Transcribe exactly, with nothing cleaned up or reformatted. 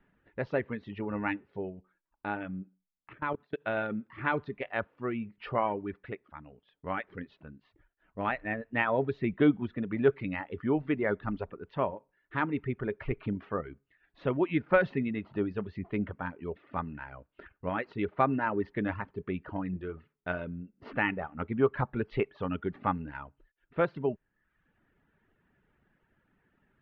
let's say for instance you want to rank for um, how to um, how to get a free trial with ClickFunnels, right? For instance, right now, now obviously Google's going to be looking at, if your video comes up at the top, how many people are clicking through. So what you first thing you need to do is obviously think about your thumbnail, right? So your thumbnail is going to have to be kind of um, stand out, and I'll give you a couple of tips on a good thumbnail. First of all,